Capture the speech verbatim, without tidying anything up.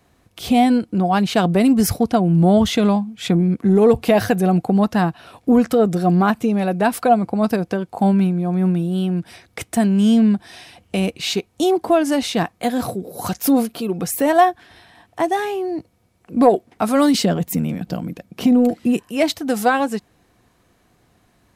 כן נורא נשאר, בין אם בזכות ההומור שלו, שלא לוקח את זה למקומות האולטרה דרמטיים, אלא דווקא למקומות היותר קומיים, יומיומיים, קטנים, שעם כל זה שהערך הוא חצוב כאילו בסלע, עדיין, בואו, אבל לא נשאר רציניים יותר מדי. כאילו, יש את הדבר הזה,